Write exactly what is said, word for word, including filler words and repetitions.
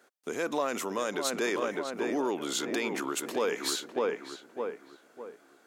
The headlines remind us daily the world is a dangerous place.